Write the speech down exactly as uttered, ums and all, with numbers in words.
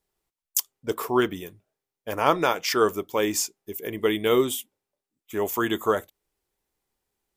the Caribbean. And I'm not sure of the place. If anybody knows, feel free to correct.